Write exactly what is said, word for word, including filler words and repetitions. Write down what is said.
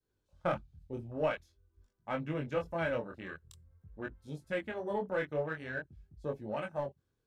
Huh, with what? I'm doing just fine over here. We're just taking a little break over here, so if you want to help,